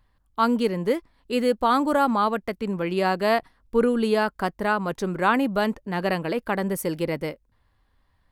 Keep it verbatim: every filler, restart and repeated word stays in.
அங்கிருந்து இது பாங்குரா மாவட்டத்தின் வழியாக புருலியா, கத்ரா மற்றும் ராணிபந்த் நகரங்களைக் கடந்து செல்கிறது.